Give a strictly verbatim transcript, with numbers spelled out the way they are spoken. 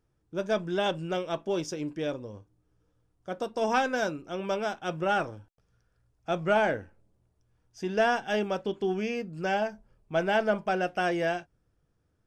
lagablab ng apoy sa impyerno. Katotohanan ang mga abrar. Abrar, sila ay matutuwid na mananampalataya